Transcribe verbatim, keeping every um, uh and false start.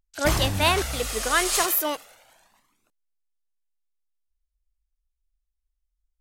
Rock F M, les plus grandes chansons.